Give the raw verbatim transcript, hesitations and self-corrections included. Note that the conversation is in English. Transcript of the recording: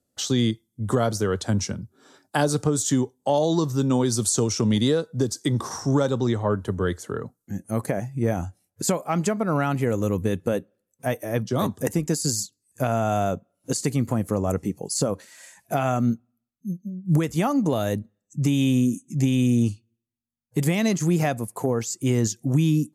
actually grabs their attention, as opposed to all of the noise of social media that's incredibly hard to break through. Okay, yeah. So I'm jumping around here a little bit, but I, I, Jump. I, I think this is uh, a sticking point for a lot of people. So um, with Youngblood, the the advantage we have, of course, is we